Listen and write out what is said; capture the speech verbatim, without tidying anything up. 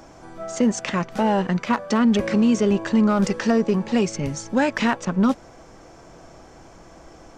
Since cat fur and cat dander can easily cling on to clothing places where cats have not